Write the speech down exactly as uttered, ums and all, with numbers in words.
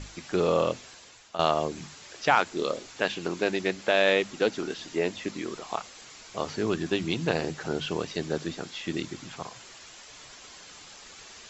一个呃价格，但是能在那边待比较久的时间去旅游的话，啊、呃，所以我觉得云南可能是我现在最想去的一个地方。